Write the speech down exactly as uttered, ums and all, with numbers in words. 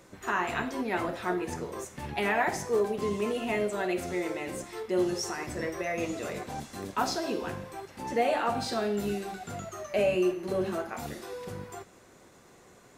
Hi, I'm Danielle with Harmony Schools, and at our school we do many hands-on experiments dealing with science that are very enjoyable. I'll show you one. Today I'll be showing you a balloon helicopter.